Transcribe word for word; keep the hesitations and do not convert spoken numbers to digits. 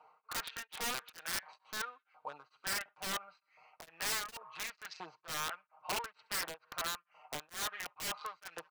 Christian church in Acts two when the Spirit comes. And now Jesus is gone. Holy Spirit has come. And now the apostles and the